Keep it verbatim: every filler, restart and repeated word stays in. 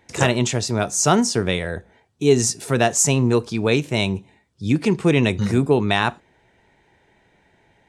kind of interesting about Sun Surveyor is for that same Milky Way thing, you can put in a mm. Google map